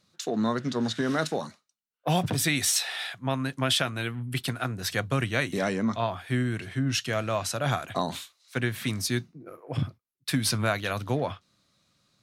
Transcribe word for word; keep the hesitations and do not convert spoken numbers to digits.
två, men man vet inte vad man ska göra med tvåan. Ja, precis. Man, man känner vilken ände ska jag börja i. Jajamän. Ja, hur, hur ska jag lösa det här? Ja. För det finns ju oh, tusen vägar att gå.